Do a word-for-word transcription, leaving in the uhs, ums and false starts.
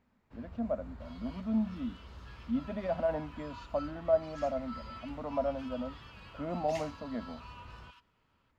이렇게 말합니다. 누구든지 이들에게 하나님께 설만히 말하는 자는, 함부로 말하는 자는 그 몸을 쪼개고